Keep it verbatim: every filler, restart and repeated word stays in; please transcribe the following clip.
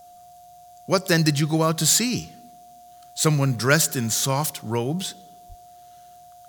What then did you go out to see? Someone dressed in soft robes?